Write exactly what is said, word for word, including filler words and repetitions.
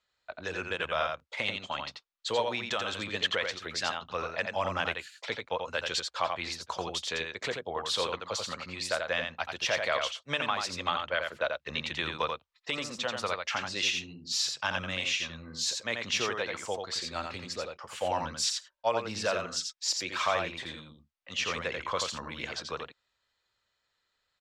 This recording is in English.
a little bit of a pain point. So what we've done is we've integrated, for example, an automatic click button that just copies the code to the clipboard, so the customer can use that then at the checkout, minimizing the amount of effort that they need to do. But things in terms of like transitions, animations, making sure that you're focusing on things like performance, all of these elements speak highly to ensuring that your customer really has a good